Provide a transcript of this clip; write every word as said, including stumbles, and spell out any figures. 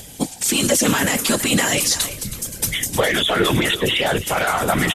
fin de semana. ¿Qué opina de esto? Bueno, saludo muy especial para la mesa